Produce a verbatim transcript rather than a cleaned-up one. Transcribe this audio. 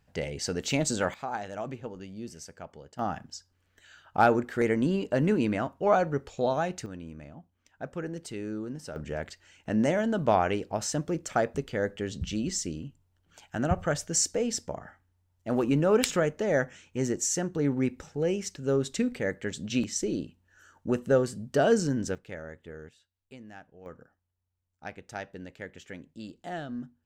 day. So the chances are high that I'll be able to use this a couple of times. I would create a, e- a new email, or I'd reply to an email. I put in the to in the subject, and there in the body, I'll simply type the characters G C, and then I'll press the space bar. And what you noticed right there is it simply replaced those two characters, G C, with those dozens of characters in that order. I could type in the character string E M